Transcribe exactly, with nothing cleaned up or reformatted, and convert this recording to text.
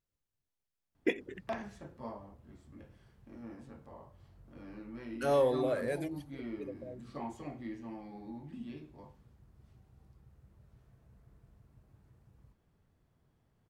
آه، c'est pas plus, mais euh, c'est pas. Euh, mais il y اه a quand والله même يا دي beaucoup مشكلة كبيرة que- de فعلا. chansons qu'ils ont oubliées, quoi.